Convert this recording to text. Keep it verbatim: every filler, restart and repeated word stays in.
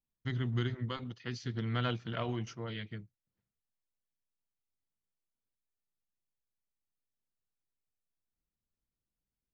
فكرة بريكنج باد بتحس في الملل في الأول شوية كده.